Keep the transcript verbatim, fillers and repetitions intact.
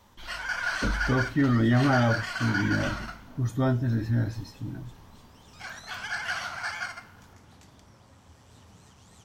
Tokio lo llama la obscuridad, justo antes de ser asesinado.